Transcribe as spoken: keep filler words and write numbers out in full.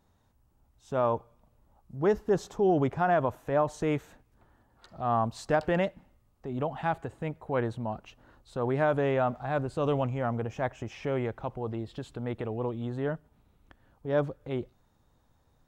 So with this tool, we kind of have a fail-safe um, step in it that you don't have to think quite as much. So we have a, um, I have this other one here. I'm going to actually show you a couple of these just to make it a little easier. We have a